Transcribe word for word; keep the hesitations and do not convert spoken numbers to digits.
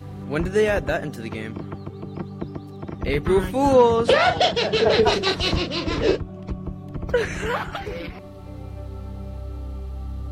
When did they add that into the game? April Fools!